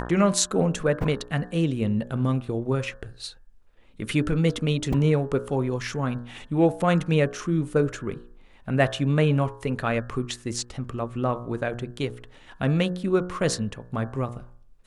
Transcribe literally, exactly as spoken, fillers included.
Do not scorn to admit an alien among your worshippers. If you permit me to kneel before your shrine, you will find me a true votary, and that you may not think I approach this temple of love without a gift, I make you a present of my brother.